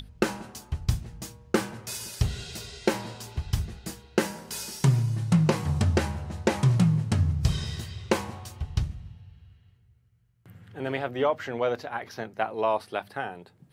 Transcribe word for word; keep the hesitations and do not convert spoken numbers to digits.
And then we have the option whether to accent that last left hand.